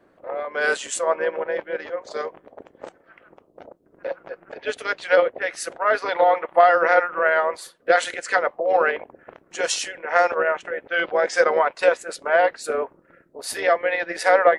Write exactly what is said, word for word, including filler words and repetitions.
um, as you saw in the M one A video. So, and just to let you know, it takes surprisingly long to fire one hundred rounds. It actually gets kind of boring just shooting one hundred rounds straight through. But like I said, I want to test this mag, so we'll see how many of these one hundred I